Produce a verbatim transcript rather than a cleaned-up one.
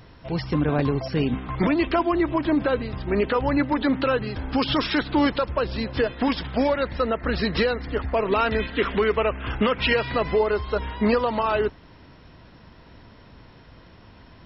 Пустим революции. Мы никого не будем давить, мы никого не будем травить. Пусть существует оппозиция, пусть борются на президентских, парламентских выборах, но честно борются, не ломают.